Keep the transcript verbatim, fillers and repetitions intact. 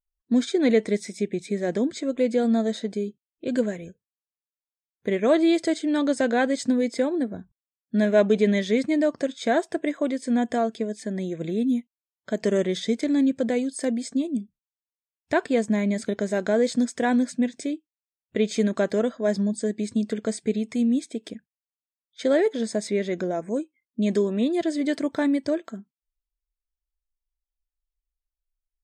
Мужчина лет тридцати пяти задумчиво глядел на лошадей и говорил. В природе есть очень много загадочного и темного, но и в обыденной жизни, доктор, часто приходится наталкиваться на явления, которые решительно не поддаются объяснению. Так я знаю несколько загадочных странных смертей, причину которых возьмутся объяснить только спириты и мистики. Человек же со свежей головой недоумение разведет руками только.